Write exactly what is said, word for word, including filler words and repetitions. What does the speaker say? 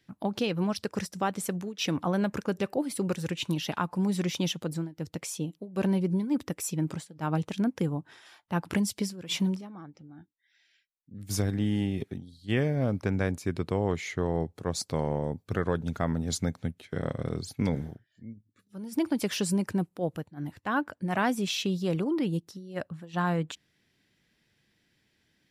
Окей, ви можете користуватися будь-чим, але, наприклад, для когось Uber зручніше, а комусь зручніше подзвонити в таксі. Uber не відмінив таксі, він просто дав альтернативу. Так, в принципі, з вирощеними діамантами. Взагалі є тенденції до того, що просто природні камені зникнуть, ну... Вони зникнуть, якщо зникне попит на них, так? Наразі ще є люди, які вважають,